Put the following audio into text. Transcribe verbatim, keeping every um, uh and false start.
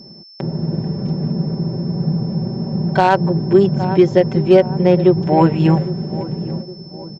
Как быть с безответной любовью?